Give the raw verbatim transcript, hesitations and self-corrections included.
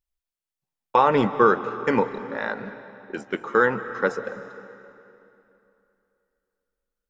Bonnie Burke Himmelman is the current president.